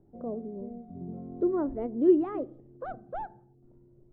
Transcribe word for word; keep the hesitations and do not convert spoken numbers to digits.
Koning. Doe maar, Fred, nu jij.